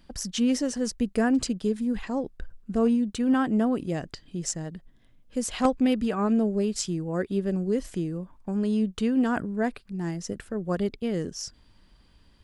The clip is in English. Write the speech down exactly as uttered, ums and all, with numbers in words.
Perhaps Jesus has begun to give you help, though you do not know it yet, he said. His help may be on the way to you or even with you, only you do not recognize it for what it is.